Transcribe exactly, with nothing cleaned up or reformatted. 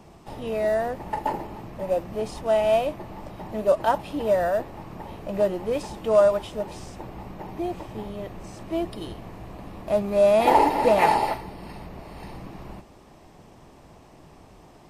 here, we're going to go this way, we're going to go up here, and go to this door, which looks spiffy, spooky, and then down.